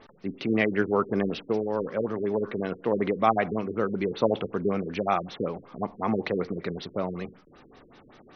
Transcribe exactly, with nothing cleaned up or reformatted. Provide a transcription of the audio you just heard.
These teenagers working in a store, elderly working in a store to get by don't deserve to be assaulted for doing their job, so I'm okay with making this a felony.